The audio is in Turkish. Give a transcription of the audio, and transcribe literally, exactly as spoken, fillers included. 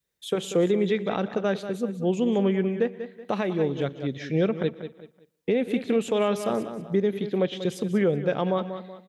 söz söylemeyecek ve arkadaşlarınızın bozulmama yönünde daha iyi olacak diye düşünüyorum. Hani benim fikrimi sorarsan, benim fikrim açıkçası bu yönde ama